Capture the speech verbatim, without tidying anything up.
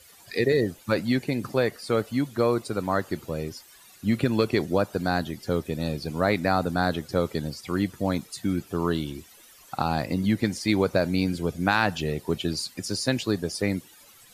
It is, but you can click. So if you go to the marketplace, you can look at what the magic token is. And right now, the magic token is three point two three. Uh, and you can see what that means with magic, which is it's essentially the same.